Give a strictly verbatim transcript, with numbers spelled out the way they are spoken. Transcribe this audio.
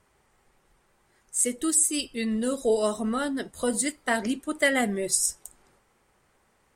C'est aussi une neurohormone produite par l'hypothalamus.